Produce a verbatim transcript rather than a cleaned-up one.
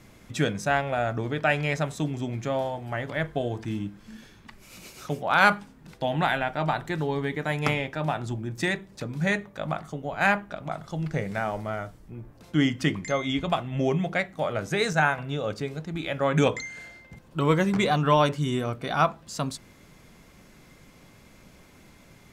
Chuyển sang là đối với tai nghe Samsung dùng cho máy của Apple thì không có app. Tóm lại là các bạn kết nối với cái tai nghe, các bạn dùng đến chết, chấm hết. Các bạn không có app, các bạn không thể nào mà tùy chỉnh theo ý các bạn muốn một cách gọi là dễ dàng như ở trên các thiết bị Android được. Đối với các thiết bị Android thì cái app Samsung